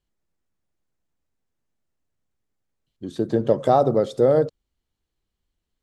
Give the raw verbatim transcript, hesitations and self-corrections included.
E você tem tocado bastante?